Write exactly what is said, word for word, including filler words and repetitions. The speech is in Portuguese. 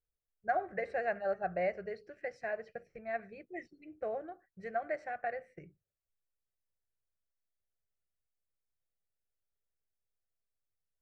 Não deixo as janelas abertas, eu deixo tudo fechado, tipo assim, minha vida gira em torno de não deixar aparecer.